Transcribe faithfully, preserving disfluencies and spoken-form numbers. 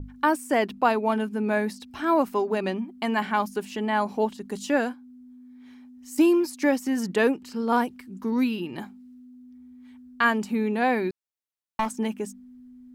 As said by one of the most powerful women in the House of Chanel Haute Couture, seamstresses don't like green. And who knows, arsenic is